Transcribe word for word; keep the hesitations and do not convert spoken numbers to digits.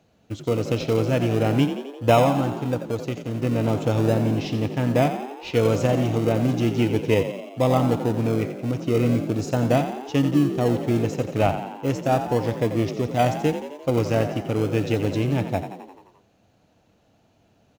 یونسکۆ لەسەر شێوەزاری هەورامی داوامان کرد لە پرۆسەی خوێندن لە ناوچە هەورامی نشینەکاندا شێوەزاری هەورامی جێگیر بکرێت، بەڵام لە کۆبوونەوەی حکوومەتی هەرێمی کوردستاندا چەندین تاوتوێی لەسەر کرا. ئێستا پرۆژەکە گەیشتووەتە ئاستێک کە وەزارەتی پەروەردە جێبەجێ ناکات.